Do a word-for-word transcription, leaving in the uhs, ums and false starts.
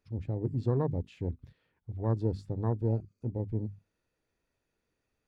musiały izolować się. Władze stanowe bowiem